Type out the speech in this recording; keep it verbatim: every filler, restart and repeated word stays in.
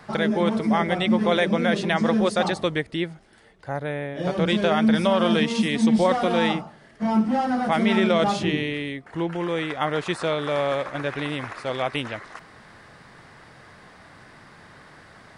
Trecut am gândit cu colegul meu și ne-am propus acest obiectiv, care, datorită antrenorului și suportului familiilor și clubului, am reușit să-l îndeplinim, să-l atingem.